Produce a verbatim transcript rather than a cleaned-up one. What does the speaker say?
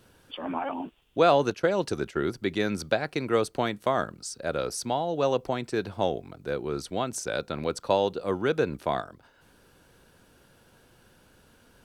or my own. Well, the trail to the truth begins back in Grosse Pointe Farms at a small, well-appointed home that was once set on what's called a ribbon farm.